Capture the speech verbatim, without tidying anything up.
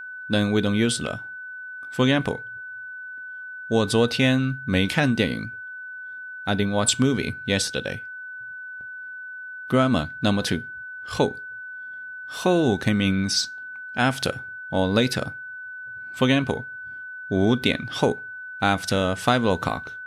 then we don't use 了。For example, 我昨天没看电影。I didn't watch movie yesterday. Grammar number two. 后后 can means after or later. For example, 五点后 after five o'clock.